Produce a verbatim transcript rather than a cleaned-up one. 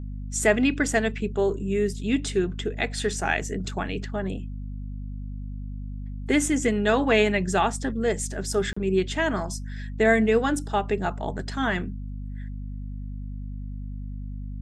seventy percent of people used YouTube to exercise in twenty twenty. This is in no way an exhaustive list of social media channels. There are new ones popping up all the time.